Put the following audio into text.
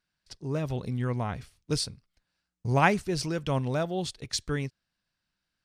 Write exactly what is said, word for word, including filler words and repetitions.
level in your life. Listen, life is lived on levels, experience